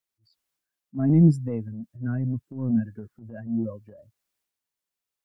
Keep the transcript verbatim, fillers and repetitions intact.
My name is Devan, and I am a forum editor for the N U L J.